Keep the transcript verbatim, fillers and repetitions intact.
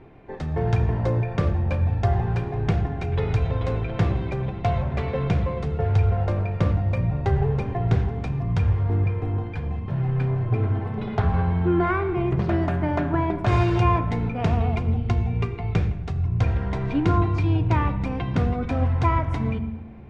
気持ちだけ届かずに